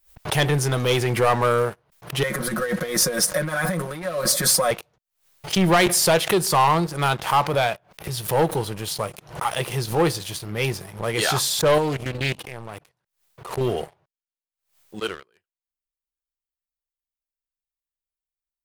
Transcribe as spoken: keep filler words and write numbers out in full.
Kenton's an amazing drummer. Jacob's a great bassist. And then I think Leo is just like, he writes such good songs, and on top of that, his vocals are just like, like his voice is just amazing. Like, it's yeah. just so unique and like cool. Literally.